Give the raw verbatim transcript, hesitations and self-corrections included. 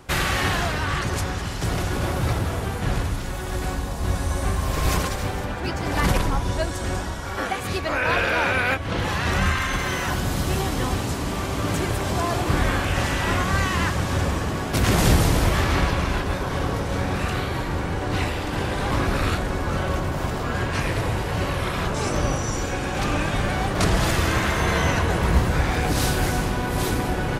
Creature maggots are potent. Best given right there. Fear not. It is well.